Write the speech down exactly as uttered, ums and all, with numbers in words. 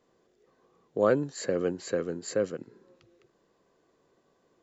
one seven seven seven